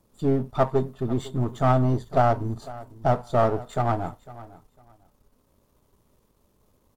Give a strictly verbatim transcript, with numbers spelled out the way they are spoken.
few public traditional Chinese gardens outside of China.